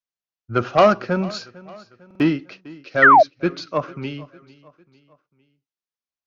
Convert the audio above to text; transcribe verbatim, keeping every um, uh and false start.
The falcon's beak carries bits of me.